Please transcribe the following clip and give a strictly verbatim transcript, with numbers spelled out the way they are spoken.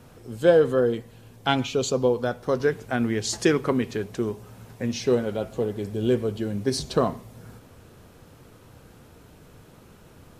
very, very anxious about that project, and we are still committed to ensuring that that project is delivered during this term.